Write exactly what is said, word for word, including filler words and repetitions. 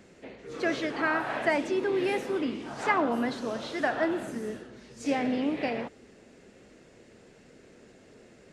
就是他在基督耶稣里向我们所施的恩慈，显明给